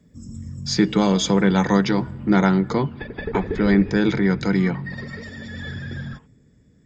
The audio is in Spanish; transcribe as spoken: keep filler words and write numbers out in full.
Situado sobre el arroyo Naranco, afluente del río Torío.